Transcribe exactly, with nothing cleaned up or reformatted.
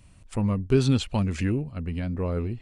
From a business point of view, I began dryly,